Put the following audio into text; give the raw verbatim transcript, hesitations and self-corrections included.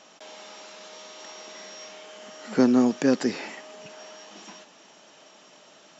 канал пятый